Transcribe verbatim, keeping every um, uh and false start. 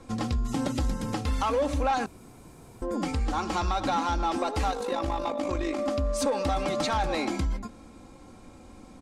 alo fulani nanghamagaha namba thathu ya mama Phuli somba ngichane